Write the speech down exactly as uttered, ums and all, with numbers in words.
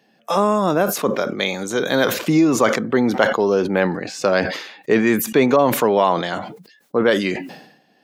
Oh, that's what that means. And it feels like it brings back all those memories. So it, it's been gone for a while now. What about you?